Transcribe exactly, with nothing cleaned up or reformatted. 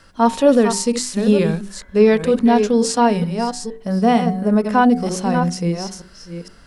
After their sixth year, they are taught natural science, and then the mechanical sciences.